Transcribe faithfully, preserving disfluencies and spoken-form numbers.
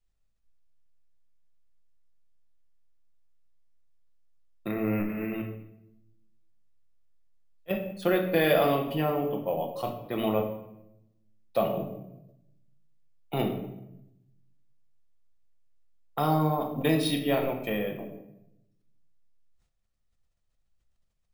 うーん。え、それって、あの、ピアノとかは買ってもらったの？うん。ああ、電子ピアノ系の。